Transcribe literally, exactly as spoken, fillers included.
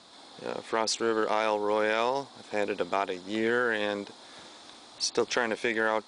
Uh, Frost River Isle Royale. I've had it about a year and still trying to figure out